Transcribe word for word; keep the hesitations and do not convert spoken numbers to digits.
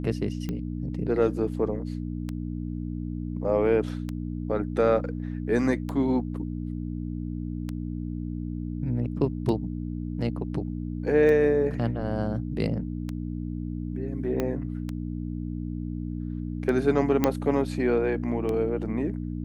que sí, sí, sí, De entiendo. las dos formas. A ver, falta N Q. Necupum, Necupum, Eh, Canadá, bien. bien, bien. ¿Cuál es el nombre más conocido de Muro de Berlín?